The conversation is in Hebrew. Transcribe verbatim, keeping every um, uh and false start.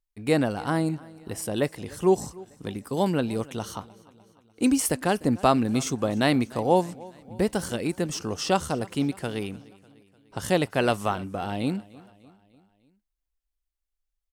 לגן על העין, לסלק לכלוך ולגרום לה להיות לחה. אם הסתכלתם פעם למישהו בעיניים מקרוב, בטח ראיתם שלושה חלקים עיקריים. החלק הלבן בעין,